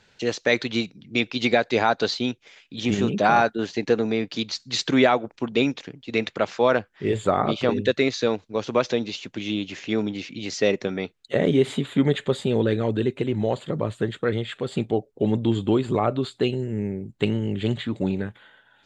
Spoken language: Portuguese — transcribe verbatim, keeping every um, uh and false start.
esse aspecto de meio que de gato e rato, assim, e de Sim, cara. infiltrados, tentando meio que des- destruir algo por dentro, de dentro pra fora, me Exato. chama muita atenção. Gosto bastante desse tipo de, de filme de- e de série também. É, e esse filme, tipo assim, o legal dele é que ele mostra bastante pra gente, tipo assim, pô, como dos dois lados tem, tem gente ruim, né?